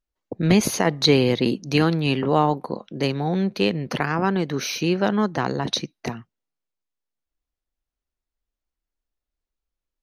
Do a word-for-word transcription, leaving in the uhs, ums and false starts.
Messaggeri di ogni luogo dei monti entravano ed uscivano dalla città.